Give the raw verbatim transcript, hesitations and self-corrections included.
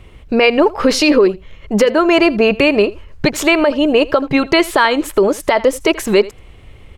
ਮੈਨੂੰ ਖੁਸ਼ੀ ਹੋਈ ਜਦੋਂ ਮੇਰੇ ਬੇਟੇ ਨੇ ਪਿਛਲੇ ਮਹੀਨੇ ਕੰਪਿਊਟਰ ਸਾਇੰਸ ਤੋਂ ਸਟੈਟਿਸਟਿਕਸ ਵਿੱਚ